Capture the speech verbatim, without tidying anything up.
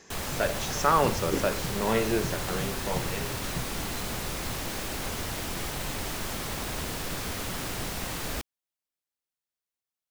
such sounds or such noises are coming from it.